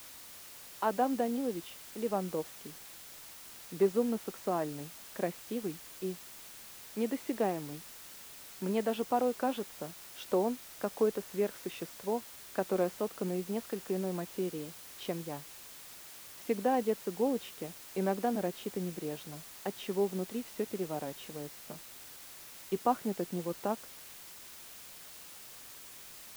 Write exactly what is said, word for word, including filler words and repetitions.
Адам Данилович Левандовский. Безумно сексуальный, красивый и недосягаемый. Мне даже порой кажется, что он какое-то сверхсущество, которое соткано из несколько иной материи, чем я. Всегда одет с иголочки, иногда нарочито небрежно, отчего внутри все переворачивается. И пахнет от него так,